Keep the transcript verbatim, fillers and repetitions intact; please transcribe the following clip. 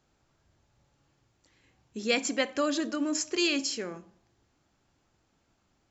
я тебя тоже думал встречу